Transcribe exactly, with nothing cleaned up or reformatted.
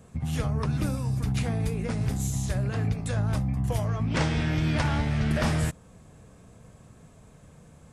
You're a lubricated cylinder for a million.